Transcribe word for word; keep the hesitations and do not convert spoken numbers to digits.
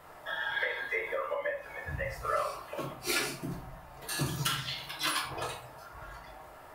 maintain your momentum in the next round.